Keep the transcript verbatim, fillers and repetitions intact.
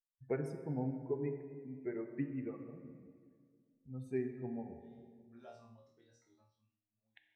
Parece como un cómic, pero vívido, ¿no? Y no sé, como... Mm, las onomatopeyas que usan son muy